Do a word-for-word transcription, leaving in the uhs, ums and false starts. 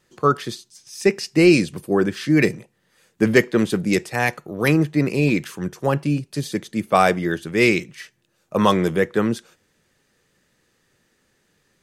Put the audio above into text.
purchased six days before the shooting. The victims of the attack ranged in age from twenty to sixty-five years of age. Among the victims,